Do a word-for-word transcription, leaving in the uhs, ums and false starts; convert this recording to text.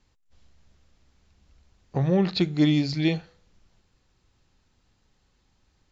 мультик гризли